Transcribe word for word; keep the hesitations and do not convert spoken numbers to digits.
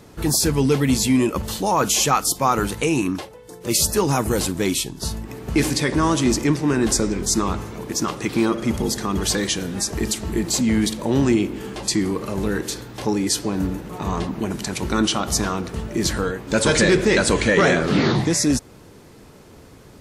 American Civil Liberties Union applauds ShotSpotter's aim, they still have reservations. If the technology is implemented so that it's not it's not picking up people's conversations, it's it's used only to alert police when um, when a potential gunshot sound is heard. That's, That's okay. a good thing. That's okay. Right. Yeah. This is